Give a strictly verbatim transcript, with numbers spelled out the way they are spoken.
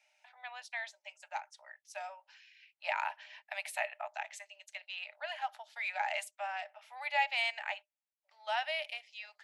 from your listeners and things of that sort. So yeah, I'm excited about that because I think it's going to be really helpful for you guys. But before we dive in, I love it if you